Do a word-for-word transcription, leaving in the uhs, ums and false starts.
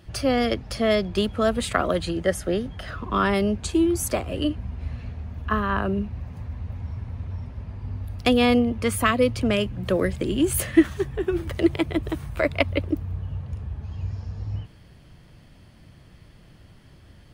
To, to Deep Love Astrology this week on Tuesday, um, and decided to make Dorothy's banana bread.